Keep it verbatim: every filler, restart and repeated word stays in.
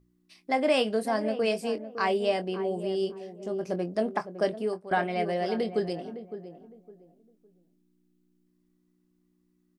लग रहा है एक दो साल में कोई ऐसी आई है अभी मूवी जो मतलब एकदम टक्कर की हो पुराने लेवल वाली, बिल्कुल भी नहीं।